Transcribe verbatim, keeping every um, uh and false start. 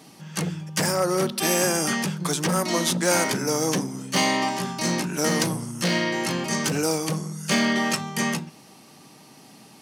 Out of town, cause mama's got low, low, low.